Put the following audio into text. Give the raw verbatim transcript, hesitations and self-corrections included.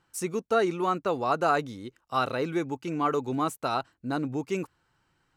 ಸಿಗುತ್ತಾ ಇಲ್ವಾಂತ ವಾದ ಆಗಿ ಆ ರೈಲ್ವೆ ಬುಕಿಂಗ್ ಮಾಡೋ ಗುಮಾಸ್ತ ನನ್ ಬುಕಿಂಗ್